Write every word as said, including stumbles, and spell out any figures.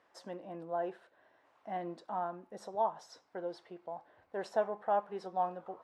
in life, and um, it's a loss for those people. There are several properties along the